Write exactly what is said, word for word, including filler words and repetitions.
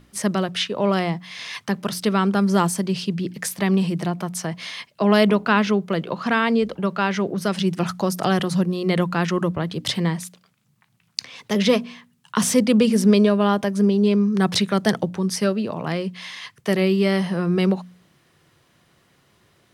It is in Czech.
sebelepší oleje, tak prostě vám tam v zásadě chybí extrémně hydratace. Oleje dokážou pleť ochránit, dokážou uzavřít vlhkost, ale rozhodně ji nedokážou do pleti přinést. Takže asi kdybych zmiňovala, tak zmíním například ten opunciový olej, který je mimo